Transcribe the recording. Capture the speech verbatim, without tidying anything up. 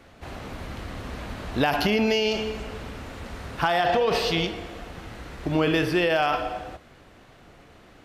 lakini hayatoshi kumwelezea